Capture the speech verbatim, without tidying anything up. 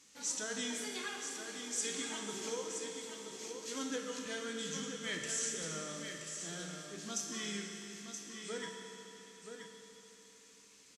studying, studying, sitting on the floor, sitting on the floor. Even they don't have any jury mates, uh, and it must be, it must be very, very.